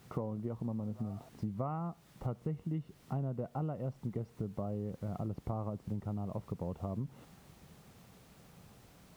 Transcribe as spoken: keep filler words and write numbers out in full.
Crawl, wie auch immer man es nennt. Sie war tatsächlich einer der allerersten Gäste bei äh, Alles Paare, als wir den Kanal aufgebaut haben.